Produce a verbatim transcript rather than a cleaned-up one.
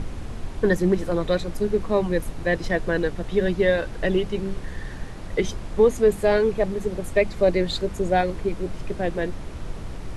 Und deswegen bin ich jetzt auch nach Deutschland zurückgekommen. Jetzt werde ich halt meine Papiere hier erledigen. Ich muss mir sagen, ich habe ein bisschen Respekt vor dem Schritt zu sagen, okay, gut, ich gebe halt mein